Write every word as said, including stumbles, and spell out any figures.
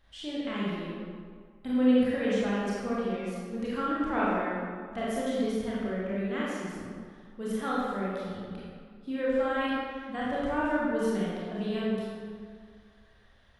Shin argued, and when encouraged by his courtiers with the common proverb that such a distemper during that season was health for a king, he replied that the proverb was meant of a young king.